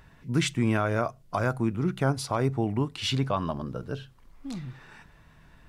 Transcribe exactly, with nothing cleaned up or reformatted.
dış dünyaya ayak uydururken sahip olduğu kişilik anlamındadır. Hı.